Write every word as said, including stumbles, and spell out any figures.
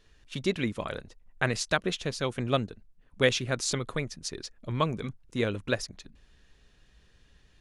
She did leave Ireland and established herself in London, where she had some acquaintances, among them the Earl of Blessington.